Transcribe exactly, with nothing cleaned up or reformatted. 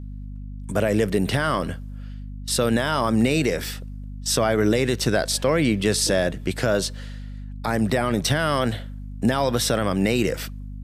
but I lived in town. So now I'm native. So I related to that story you just said, because I'm down in town. Now all of a sudden I'm native.